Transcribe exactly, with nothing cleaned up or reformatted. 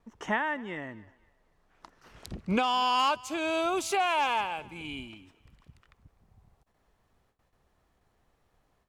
Canyon. Not too shabby.